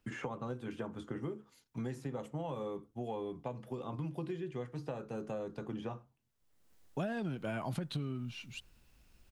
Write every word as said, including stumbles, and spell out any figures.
sur internet, je dis un peu ce que je veux, mais c'est vachement euh, pour euh, pas me pro- un peu me protéger, tu vois. Je sais pas si t'as, t'as, t'as, t'as connu ça. Ouais, mais bah, en fait, euh,